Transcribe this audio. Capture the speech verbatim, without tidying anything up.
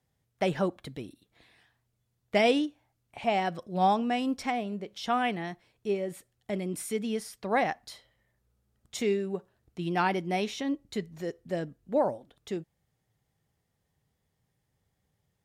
They hope to be. They have long maintained that China is an insidious threat to the United Nations, to the, the world, to